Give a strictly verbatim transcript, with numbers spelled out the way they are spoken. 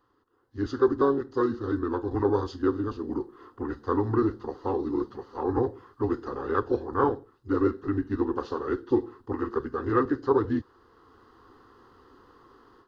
Y ese capitán está y dice, ay, me va a coger una baja psiquiátrica seguro, porque está el hombre destrozado. Digo, destrozado no, lo que estará es acojonado de haber permitido que pasara esto, porque el capitán era el que estaba allí.